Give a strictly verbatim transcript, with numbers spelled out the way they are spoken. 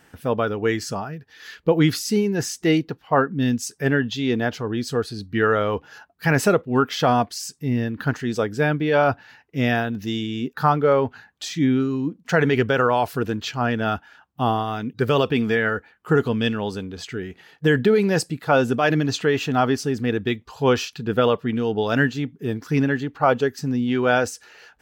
fell by the wayside. But we've seen the State Department's Energy and Natural Resources Bureau kind of set up workshops in countries like Zambia and the Congo to try to make a better offer than China on developing their critical minerals industry. They're doing this because the Biden administration obviously has made a big push to develop renewable energy and clean energy projects in the U S.